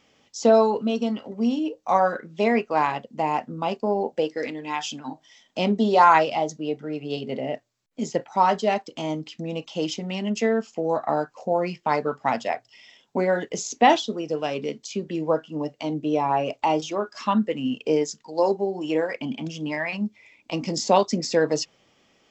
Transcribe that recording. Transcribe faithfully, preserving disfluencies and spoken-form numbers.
So, Megan, we are very glad that Michael Baker International, M B I as we abbreviated it, is the project and communication manager for our Corey Fiber project. We're especially delighted to be working with M B I as your company is global leader in engineering and consulting service